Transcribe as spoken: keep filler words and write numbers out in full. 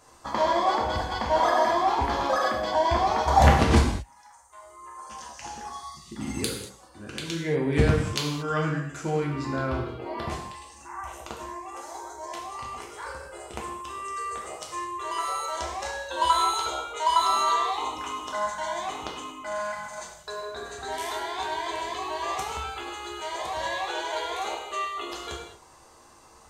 There we go, we have over one hundred coins now.